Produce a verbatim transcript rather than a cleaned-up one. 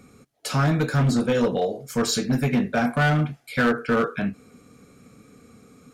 Time becomes available for significant background, character, and